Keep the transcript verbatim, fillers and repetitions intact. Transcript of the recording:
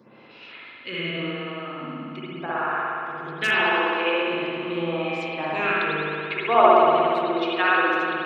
ehm, debba ricordarlo che come sindacato più volte abbiamo sollecitato